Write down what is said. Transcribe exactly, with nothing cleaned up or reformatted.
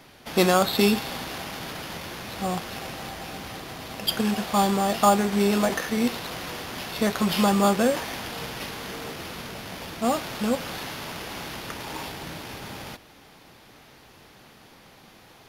You know, see? So, I'm just going to define my outer V and my crease. Here comes my mother. Oh, nope.